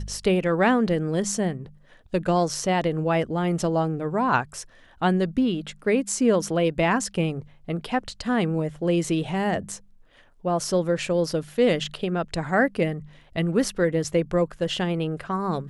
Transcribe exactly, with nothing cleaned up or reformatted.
stayed around and listened. The gulls sat in white lines along the rocks. On the beach, great seals lay basking and kept time with lazy heads, while silver shoals of fish came up to hearken and whispered as they broke the shining calm.